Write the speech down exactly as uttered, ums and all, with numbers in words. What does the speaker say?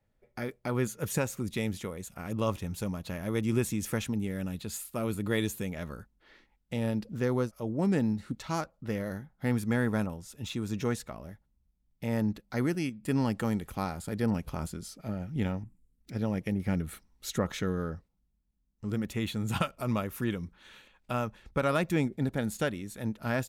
I, I was obsessed with James Joyce. I loved him so much. I, I read Ulysses freshman year, and I just thought it was the greatest thing ever. And there was a woman who taught there. Her name was Mary Reynolds, and she was a Joyce scholar. And I really didn't like going to class. I didn't like classes. Uh, you know, I didn't like any kind of structure or limitations on, on my freedom. Uh, but I liked doing independent studies. And I asked